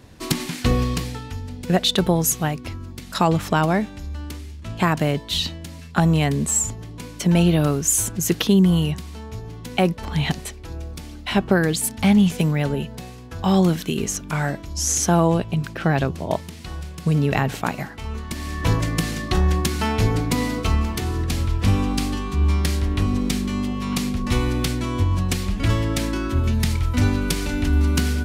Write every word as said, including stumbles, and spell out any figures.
Vegetables like cauliflower, cabbage, onions, tomatoes, zucchini, eggplant, peppers, anything really. All of these are so incredible when you add fire.